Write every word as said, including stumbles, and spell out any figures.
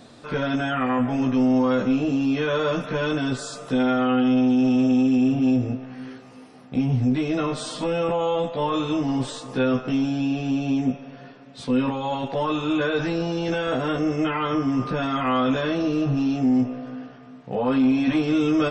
نعبد وإياك نستعين اهدنا الصراط المستقيم صراط الذين أنعمت عليهم غير المغضوب